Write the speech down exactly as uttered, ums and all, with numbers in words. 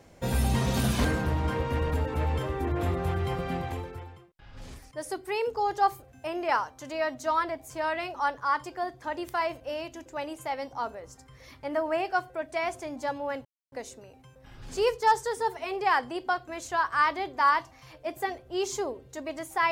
The Supreme Court of India today adjourned its hearing on Article thirty-five A to twenty-seventh August in the wake of protest in Jammu and Kashmir. Chief Justice of India Deepak Mishra added that it's an issue to be decided